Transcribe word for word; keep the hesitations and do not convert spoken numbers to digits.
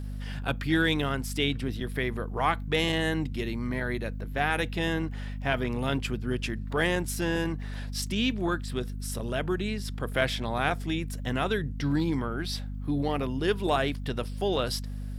appearing on stage with your favorite rock band, getting married at the Vatican, having lunch with Richard Branson. Steve works with celebrities, professional athletes, and other dreamers who want to live life to the fullest